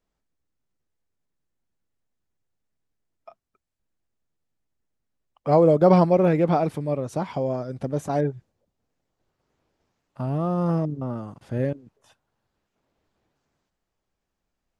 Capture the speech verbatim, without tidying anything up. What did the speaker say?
او لو جابها مرة هيجيبها ألف مرة، صح؟ هو انت بس عايز. اه فاهم.